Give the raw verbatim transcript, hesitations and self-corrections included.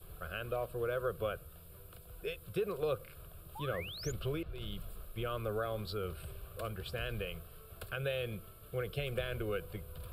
a handoff or whatever, but it didn't look, you know, completely beyond the realms of understanding. And then when it came down to it, the